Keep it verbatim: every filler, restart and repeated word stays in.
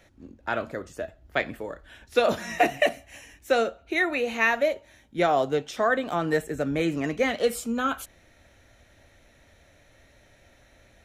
I don't care what you say. Fight me for it. So, so here we have it. Y'all, the charting on this is amazing. And again, it's not...